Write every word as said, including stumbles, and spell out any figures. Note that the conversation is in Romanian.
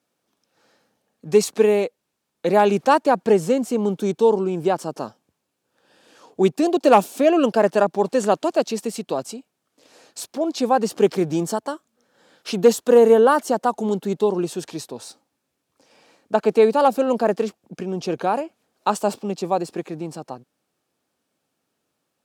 despre realitatea prezenței Mântuitorului în viața ta. Uitându-te la felul în care te raportezi la toate aceste situații, spun ceva despre credința ta și despre relația ta cu Mântuitorul Iisus Hristos. Dacă te-ai uitat la felul în care treci prin încercare, asta spune ceva despre credința ta.